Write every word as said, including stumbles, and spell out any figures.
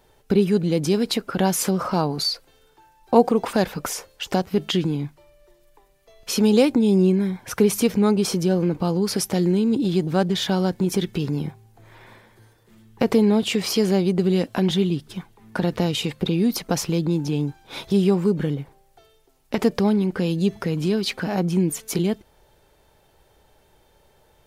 Приют для девочек Рассел Хаус. Округ Фэрфакс, штат Вирджиния. Семилетняя Нина, скрестив ноги, сидела на полу с остальными и едва дышала от нетерпения. Этой ночью все завидовали Анжелике, коротающей в приюте последний день. Ее выбрали. Эта тоненькая и гибкая девочка, одиннадцати лет,